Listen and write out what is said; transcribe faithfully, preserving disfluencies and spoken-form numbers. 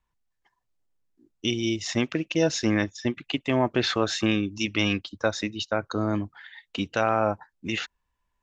E sempre que é assim, né? Sempre que tem uma pessoa assim de bem que está se destacando, que está